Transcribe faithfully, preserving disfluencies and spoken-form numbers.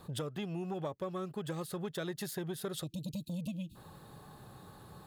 ଯଦି ମୁଁ ମୋ ବାପା ମାଆଙ୍କୁ ଯାହା ସବୁ ଚାଲିଚି ସେ ବିଷୟରେ ସତ କଥା କହିଦେବି